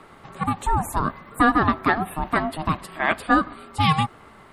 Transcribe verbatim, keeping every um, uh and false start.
他的住所遭到了港府当局的查抄。